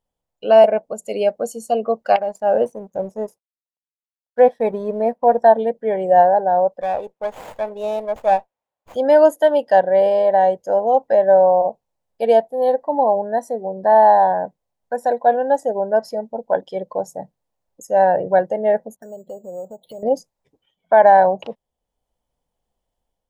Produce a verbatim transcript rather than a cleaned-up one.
La de repostería, pues, sí es algo cara, ¿sabes? Entonces, preferí mejor darle prioridad a la otra y, pues, también, o sea, sí me gusta mi carrera y todo, pero quería tener como una segunda, pues, tal cual una segunda opción por cualquier cosa. O sea, igual tener justamente esas dos opciones para un futuro.